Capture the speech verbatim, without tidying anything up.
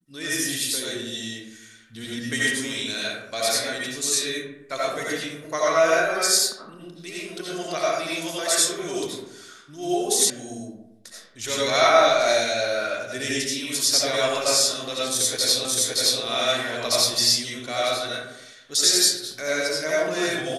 não existe isso aí de pay to win, né? Basicamente você está competindo com a galera, mas nem tem vontade, nem vontade sobre o outro. No ou jogar é, direitinho, você sabe a rotação do seu personagem, a rotação de skill, no caso, né? Você, é, é um erro